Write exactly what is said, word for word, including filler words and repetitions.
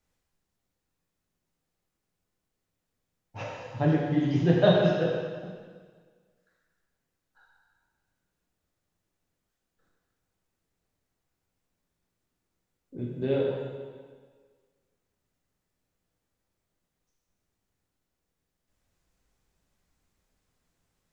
Haluk Bilginer. Ne?